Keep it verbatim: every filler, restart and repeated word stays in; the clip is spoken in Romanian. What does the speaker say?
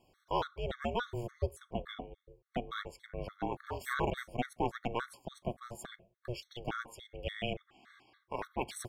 Câștigați în game. Acest